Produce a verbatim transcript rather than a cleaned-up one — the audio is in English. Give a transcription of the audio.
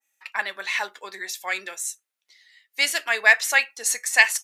and it will help others find us. Visit my website, the success